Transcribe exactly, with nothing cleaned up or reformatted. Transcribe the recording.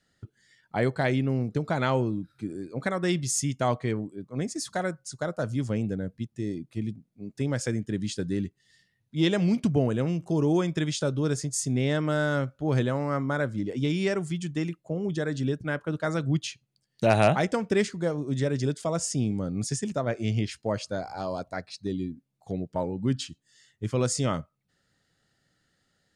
Aí eu caí num... Tem um canal... Um canal da A B C e tal, que eu, eu nem sei se o, cara, se o cara tá vivo ainda, né? Peter... Que ele não tem mais saído entrevista dele. E ele é muito bom. Ele é um coroa entrevistador, assim, de cinema. Porra, ele é uma maravilha. E aí era o vídeo dele com o Jared Leto na época do Kazaguchi. Uhum. Aí tem um trecho que o Jared Leto fala assim, mano. Não sei se ele tava em resposta ao ataque dele como Paulo Gucci. Ele falou assim, ó.